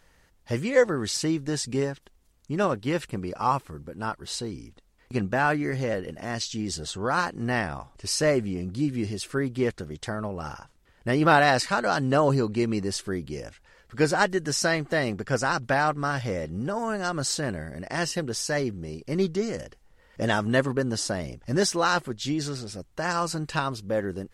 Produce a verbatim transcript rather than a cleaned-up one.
Have you ever received this gift? You know, a gift can be offered but not received. You can bow your head and ask Jesus right now to save you and give you his free gift of eternal life. Now you might ask, how do I know he'll give me this free gift? Because I did the same thing, because I bowed my head knowing I'm a sinner and asked him to save me, and he did. And I've never been the same. And this life with Jesus is a thousand times better than